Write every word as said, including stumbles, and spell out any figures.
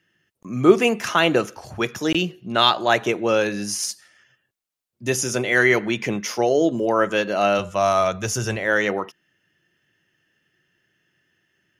moving kind of quickly, not like it was, this is an area we control, more of it of, uh, this is an area where